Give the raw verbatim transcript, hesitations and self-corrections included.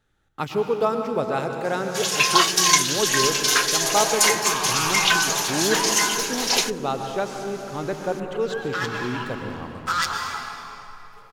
اشوکوتان چھُ وضاحت کران زِ اشوک سٕنٛز موج چمپاپلی أکِس برہمن سٕنٛز کوٗر تہٕ تِہنٛد أکِس بادشاہس سۭتۍ خانٛدر کرنٕچ ٲس پیشن گویی کرنہٕ آمٕژ۔